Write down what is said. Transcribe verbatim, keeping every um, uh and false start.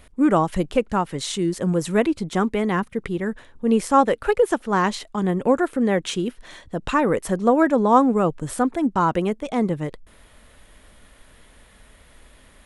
Rudolph had kicked off his shoes and was ready to jump in after Peter when he saw that, quick as a flash, on an order from their chief, the pirates had lowered a long rope with something bobbing at the end of it.